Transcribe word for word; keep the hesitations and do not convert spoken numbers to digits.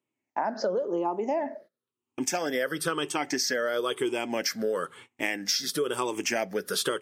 Absolutely. I'll be there. I'm telling you, every time I talk to Sarah, I like her that much more. And she's doing a hell of a job with the Star